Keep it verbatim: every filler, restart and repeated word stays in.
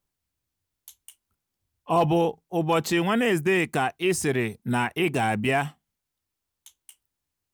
Ọ bụ ụbọchị Wenezdee ka ị sịrị na ị ga-abịa?